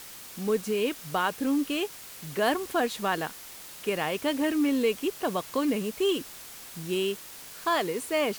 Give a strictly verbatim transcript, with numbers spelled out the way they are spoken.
مجھے bath room کے گرم فرش والا کرایے کا گھر ملنے کی توقع نہیں تھی – یہ خالص عیش!